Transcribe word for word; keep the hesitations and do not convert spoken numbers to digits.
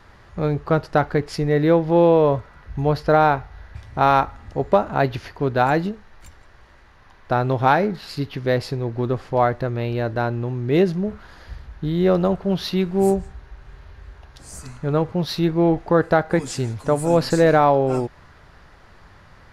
Enquanto tá a cutscene ali, eu vou mostrar a, opa, a dificuldade. Tá no hard. Se tivesse no God of War também ia dar no mesmo. E eu não consigo eu não consigo cortar a cutscene. Então vou acelerar o